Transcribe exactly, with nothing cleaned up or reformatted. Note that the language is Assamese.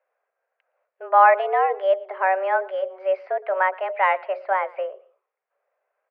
বৰদিনৰ গীত ধৰ্মীয় গীত যীশু তোমাকে প্ৰাৰ্থিছো আজি